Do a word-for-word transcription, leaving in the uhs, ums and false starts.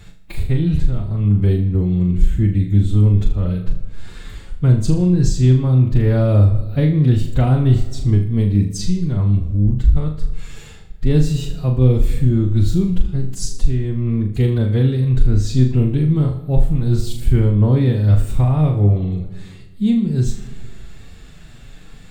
Kälteanwendungen für die Gesundheit. Mein Sohn ist jemand, der eigentlich gar nichts mit Medizin am Hut hat, der sich aber für Gesundheitsthemen generell interessiert und immer offen ist für neue Erfahrungen. Ihm ist